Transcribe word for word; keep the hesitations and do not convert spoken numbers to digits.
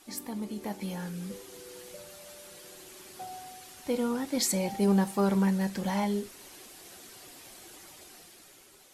esta meditación, pero ha de ser de una forma natural,